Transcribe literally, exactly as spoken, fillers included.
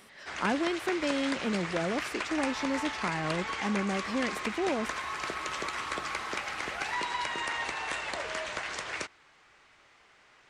I went from being in a well-off situation as a child, and when my parents divorced,